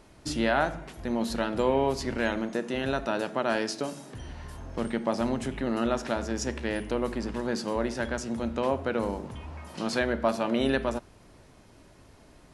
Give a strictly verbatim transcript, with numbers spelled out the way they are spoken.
Demostrando si realmente tienen la talla para esto, porque pasa mucho que uno en las clases se cree todo lo que dice el profesor y saca cinco en todo, pero no sé, me pasó a mí, le pasa